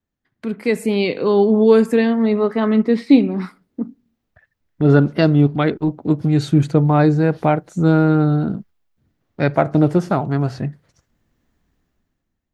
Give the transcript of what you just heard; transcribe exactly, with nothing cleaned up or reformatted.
Porque assim, o, o outro é um nível realmente acima. Mas a, a mim o que, mais, o, que o que me assusta mais é a parte da, é a parte da natação, mesmo assim.